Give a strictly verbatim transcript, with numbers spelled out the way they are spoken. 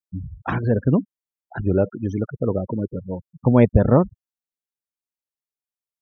Ah, ¿será que no? Ah, yo, la, yo sí la catalogaba como de terror. ¿Como de terror?